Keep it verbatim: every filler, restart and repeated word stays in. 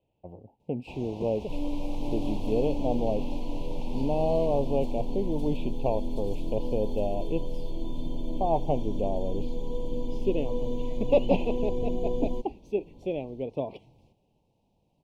And she was like, did you get it? And I'm like, no. I was like, I figured we should talk first. I said, uh, it's five hundred dollars. Sit down, sit, sit down, we've got to talk.